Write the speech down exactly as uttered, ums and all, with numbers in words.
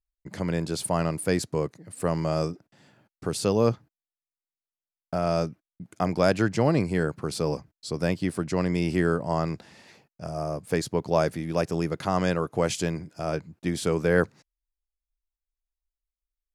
coming in just fine on Facebook from uh, Priscilla. Uh, I'm glad you're joining here, Priscilla. So thank you for joining me here on uh, Facebook Live. If you'd like to leave a comment or a question, uh, do so there.